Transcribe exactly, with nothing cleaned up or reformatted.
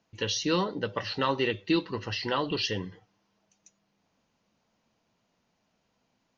Acreditació de personal directiu professional docent.